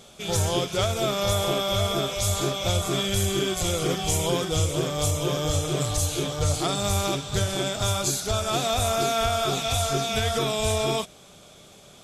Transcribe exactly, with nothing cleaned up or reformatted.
مادرم عزیز مادرم به حق اصغرم نگاه